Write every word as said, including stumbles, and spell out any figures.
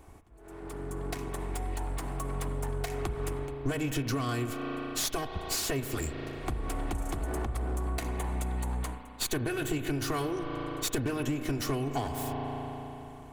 Ready to drive? Stop safely. Stability control, stability control off.